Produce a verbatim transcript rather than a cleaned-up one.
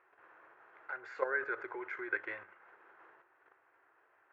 I'm sorry to have to go through it again.